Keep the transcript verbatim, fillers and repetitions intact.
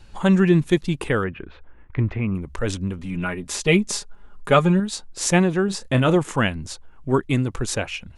one hundred fifty carriages containing the President of the United States, governors, senators, and other friends were in the procession.